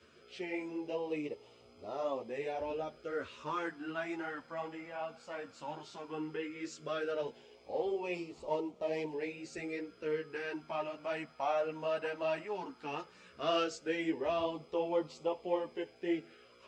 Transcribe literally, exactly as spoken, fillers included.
Ching the lead. Now they are all after Hardliner from the outside. Sorsogon Biggie Spideral always on time, racing in third, and followed by Palma de Mallorca as they round towards the four fifty.